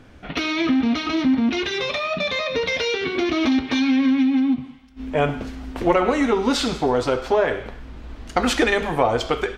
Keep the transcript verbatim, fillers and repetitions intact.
And what I want you to listen for as I play, I'm just going to improvise, but the